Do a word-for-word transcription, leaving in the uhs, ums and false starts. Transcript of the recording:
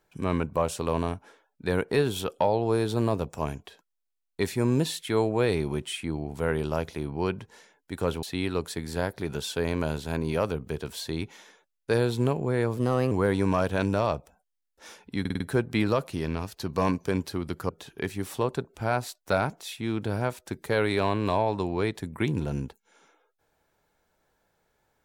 murmured Barcelona. "There is always another point. If you missed your way, which you very likely would, because sea looks exactly the same as any other bit of sea, there's no way of knowing where you might end up. You could be lucky enough to bump into the coast. If you floated past that, you'd have to carry on all the way to Greenland."